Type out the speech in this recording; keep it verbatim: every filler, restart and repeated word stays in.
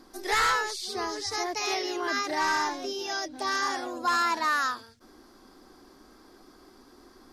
Zdrašo sa telima radio Daruvara.